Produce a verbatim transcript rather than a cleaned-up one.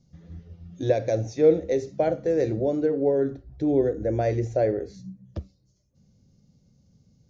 La canción es parte del Wonderworld Tour de Miley Cyrus.